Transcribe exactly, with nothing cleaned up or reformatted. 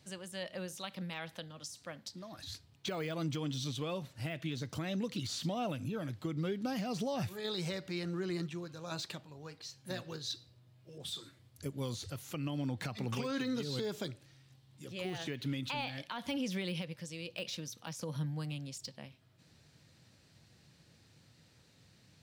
It was a, it was like a marathon, not a sprint. Nice. Joey Allen joins us as well, happy as a clam. Look, he's smiling. You're in a good mood, mate. How's life? Really happy and really enjoyed the last couple of weeks. That was awesome. It was a phenomenal couple Including of weeks. Including the surfing. Yeah, of yeah. course you had to mention and that. I think he's really happy because he actually was. I saw him winging yesterday.